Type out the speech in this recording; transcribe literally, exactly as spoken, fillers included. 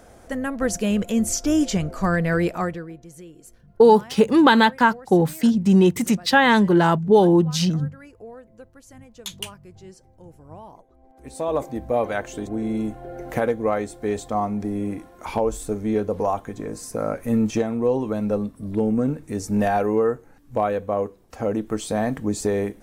The numbers game in staging coronary artery disease. Oke mbanaka kofi dị n'etiti triangle abụọ ojii. Or the percentage of blockages overall. It's all of the above, actually. We categorize based on the how severe the blockage is. Uh, in general, when the lumen is narrower by about thirty percent, we say